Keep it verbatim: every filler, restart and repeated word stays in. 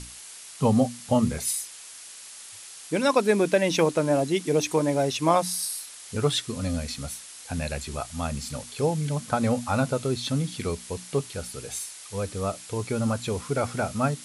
どうもポンです。世の中全部種にしよう種ラジ、よろしくお願いします。よろしくお願いします。種ラジは毎日の興味の種をあなたと一緒に拾うポッドキャストです。お相手は東京の街をふらふらマイ